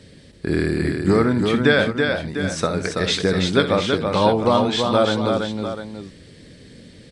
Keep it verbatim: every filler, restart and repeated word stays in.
e, görüntüde, görüntüde insan eşlerinizle karşı davranışlarınız,